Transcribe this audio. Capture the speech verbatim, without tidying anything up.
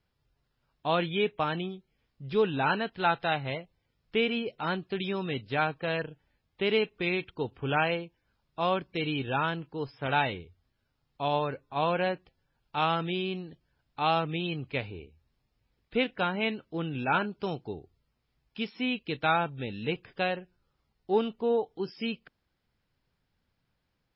और ये पानी जो लानत लाता है तेरी आंतड़ियों में जाकर तेरे पेट को फुलाए और तेरी रान को सड़ाए। और औरत आमीन आमीन कहे। फिर काहिन उन लानतों को किसी किताब में लिखकर उनको उसी